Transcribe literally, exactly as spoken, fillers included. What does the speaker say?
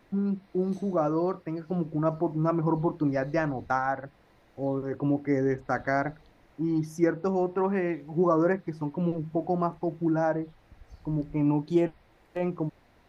un, un jugador tenga como que una, una mejor oportunidad de anotar o de como que destacar, y ciertos otros eh, jugadores que son como un poco más populares, como que no quieren como